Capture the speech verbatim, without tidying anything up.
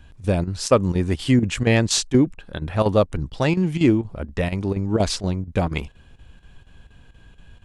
Then suddenly the huge man stooped and held up in plain view a dangling wrestling dummy.